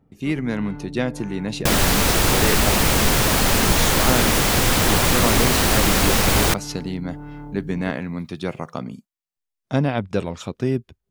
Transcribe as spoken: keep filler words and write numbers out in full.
كثير من المنتجات اللي نشأت السؤال ترى ليش هذه هي الطريقة السليمة لبناء المنتج الرقمي؟ أنا عبد الله الخطيب،